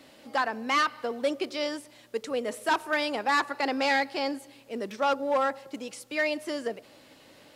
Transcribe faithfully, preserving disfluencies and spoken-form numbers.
We've got to map the linkages between the suffering of African Americans in the drug war to the experiences of